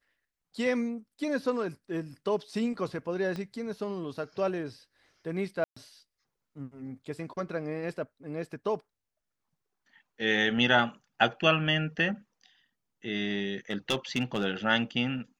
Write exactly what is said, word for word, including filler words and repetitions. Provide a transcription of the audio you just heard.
¿Quién, quiénes son el, el top cinco, se podría decir? ¿Quiénes son los actuales tenistas mm, que se encuentran en esta, en este top? Eh, mira, actualmente eh, el top cinco del ranking